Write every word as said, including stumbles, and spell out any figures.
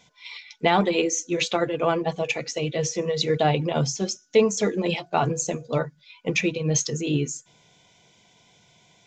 Nowadays, you're started on methotrexate as soon as you're diagnosed, so things certainly have gotten simpler in treating this disease.